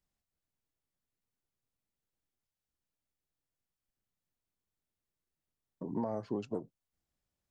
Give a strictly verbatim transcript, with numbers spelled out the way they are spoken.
ما اعرفوش برضه.